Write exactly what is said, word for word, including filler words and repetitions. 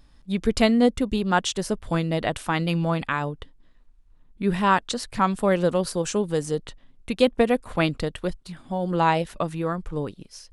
You pretended to be much disappointed at finding Moyne out. You had just come for a little social visit to get better acquainted with the home life of your employees.